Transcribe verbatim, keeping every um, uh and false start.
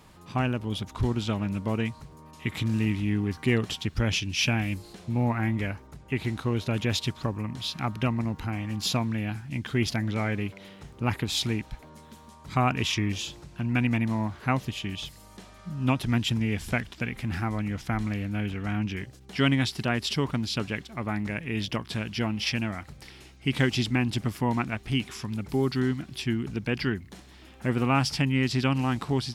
high levels of cortisol in the body. It can leave you with guilt, depression, shame, more anger. It can cause digestive problems, abdominal pain, insomnia, increased anxiety, lack of sleep, heart issues, and many, many more health issues. Not to mention the effect that it can have on your family and those around you. Joining us today to talk on the subject of anger is Doctor John Shinnerer. He coaches men to perform at their peak from the boardroom to the bedroom. Over the last ten years, his online courses